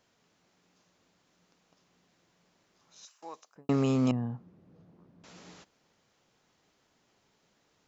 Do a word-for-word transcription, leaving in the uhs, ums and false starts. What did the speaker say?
Сфоткай меня